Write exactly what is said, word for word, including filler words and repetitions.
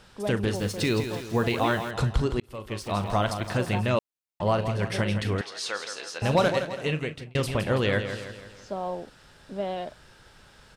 their business too, where they aren't completely focused on products because they know a lot of things are trending towards services. And I want to integrate to Neil's point earlier. So where